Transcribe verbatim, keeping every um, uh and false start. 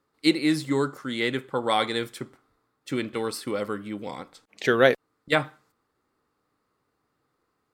it is your creative prerogative to to endorse whoever you want. Sure, right. Yeah.